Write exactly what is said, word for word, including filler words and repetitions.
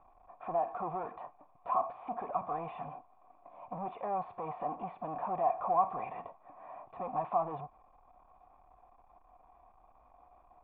for that covert, top-secret operation in which Aerospace and Eastman Kodak cooperated to make my father's